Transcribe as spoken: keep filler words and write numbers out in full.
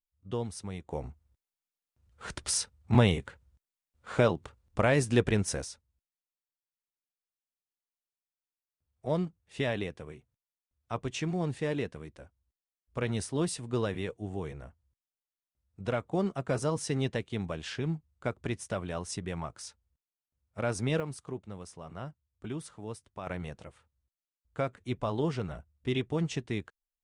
Дом с маяком. Хтпс. Маяк. Help. Прайс для принцесс. Он фиолетовый. А почему он фиолетовый-то? Пронеслось в голове у воина. Дракон оказался не таким большим, как представлял себе Макс. Размером с крупного слона, плюс хвост пара метров. Как и положено, перепончатые